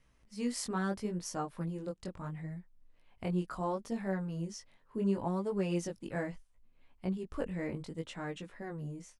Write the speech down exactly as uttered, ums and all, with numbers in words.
Zeus smiled to himself when he looked upon her, and he called to Hermes, who knew all the ways of the earth, and he put her into the charge of Hermes.